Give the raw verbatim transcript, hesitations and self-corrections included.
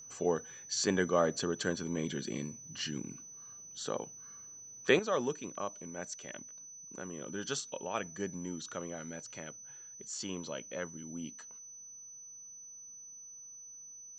for Syndergaard to return to the majors in June. So things are looking up in Mets camp. I mean, there's just a lot of good news coming out of Mets camp, it seems like, every week.